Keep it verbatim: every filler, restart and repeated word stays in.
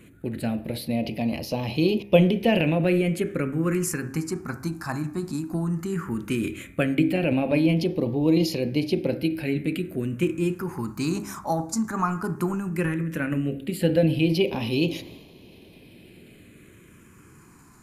पुढचा प्रश्न या ठिकाणी असा आहे, पंडिता रमाबाई यांचे प्रभूवरील श्रद्धेचे प्रतीक खालीलपैकी कोणते होते? पंडिता रमाबाई यांचे प्रभूवरील श्रद्धेचे प्रतीक खालीलपैकी कोणते एक होते? ऑप्शन क्रमांक दोन योग्य राहील मित्रांनो. मुक्ती सदन हे जे आहे